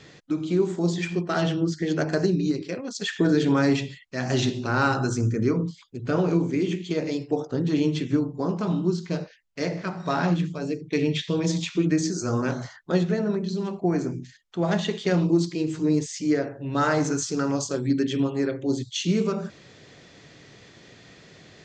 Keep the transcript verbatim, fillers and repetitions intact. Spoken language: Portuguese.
do que eu fosse escutar as músicas da academia, que eram essas coisas mais é, agitadas, entendeu? Então eu vejo que é importante a gente ver o quanto a música é capaz de fazer com que a gente tome esse tipo de decisão, né? Mas, Brenda, me diz uma coisa, tu acha que a música influencia mais assim na nossa vida de maneira positiva